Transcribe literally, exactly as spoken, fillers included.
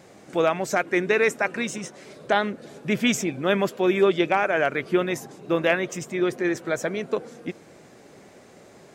podamos atender esta crisis tan difícil. No hemos podido llegar a las regiones donde han existido este desplazamiento.